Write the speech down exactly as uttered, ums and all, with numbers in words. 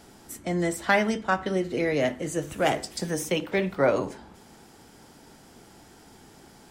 in this highly populated area is a threat to the sacred grove.